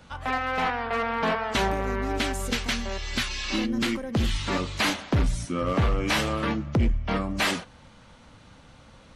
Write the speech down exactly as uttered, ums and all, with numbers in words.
Sayang kita